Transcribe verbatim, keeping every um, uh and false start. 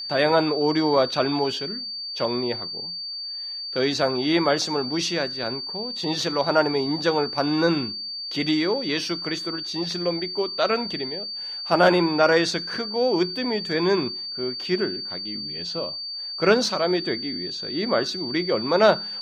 다양한 오류와 잘못을 정리하고 더 이상 이 말씀을 무시하지 않고 진실로 하나님의 인정을 받는 길이요 예수 그리스도를 진실로 믿고 따른 길이며 하나님 나라에서 크고 으뜸이 되는 그 길을 가기 위해서 그런 사람이 되기 위해서 이 말씀이 우리에게 얼마나